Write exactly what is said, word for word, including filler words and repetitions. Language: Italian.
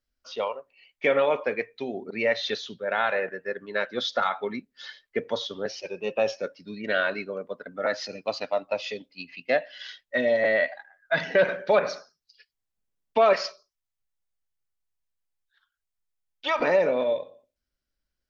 che una volta che tu riesci a superare determinati ostacoli, che possono essere dei test attitudinali, come potrebbero essere cose fantascientifiche, eh, poi, poi più o meno